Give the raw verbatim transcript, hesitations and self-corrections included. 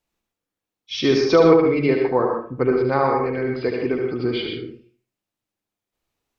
She is still with MediaCorp, but is now in an executive position.